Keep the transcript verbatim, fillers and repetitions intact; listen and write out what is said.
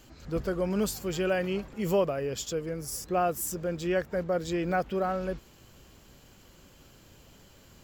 Do tego mnóstwo zieleni i woda jeszcze, więc plac będzie jak najbardziej naturalny.